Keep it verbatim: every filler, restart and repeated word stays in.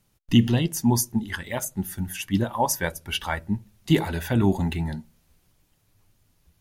Die Blades mussten ihre ersten fünf Spiele auswärts bestreiten, die alle verloren gingen.